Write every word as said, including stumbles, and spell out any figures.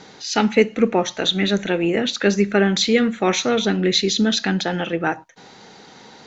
S'han fet propostes més atrevides que es diferencien força dels anglicismes que ens han arribat.